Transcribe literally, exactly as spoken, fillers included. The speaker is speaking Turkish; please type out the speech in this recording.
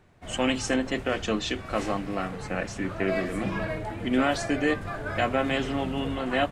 Son iki sene tekrar çalışıp kazandılar mesela istedikleri bölümü. Üniversitede ya ben mezun olduğumda ne yapayım